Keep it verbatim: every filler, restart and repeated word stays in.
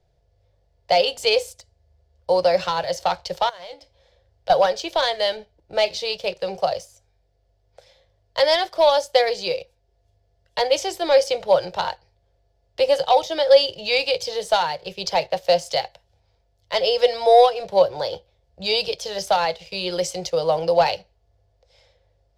They exist, although hard as fuck to find, but once you find them, make sure you keep them close. And then, of course, there is you. And this is the most important part, because ultimately you get to decide if you take the first step. And even more importantly, you get to decide who you listen to along the way.